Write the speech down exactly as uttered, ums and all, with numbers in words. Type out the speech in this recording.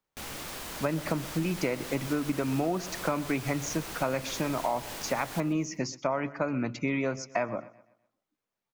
When completed, it will be the most comprehensive collection of Japanese historical materials ever.